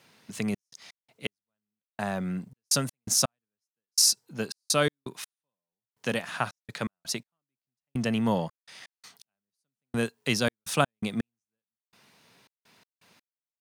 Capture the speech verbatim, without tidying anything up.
the thing is, is um, something inside that's, that's so full that it has to come out. It can't be contained anymore. Something that is overflowing, it means